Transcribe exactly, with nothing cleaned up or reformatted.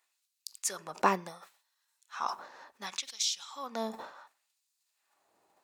怎么办呢？好，那这个时候呢，